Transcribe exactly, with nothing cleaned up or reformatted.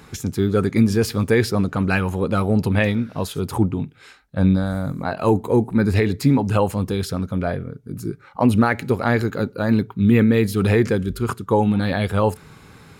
is natuurlijk dat ik in de zestien van tegenstander kan blijven voor, daar rondomheen als we het goed doen. En, uh, maar ook, ook met het hele team op de helft van de tegenstander kan blijven. Het, uh, anders maak je toch eigenlijk uiteindelijk meer meters door de hele tijd weer terug te komen naar je eigen helft.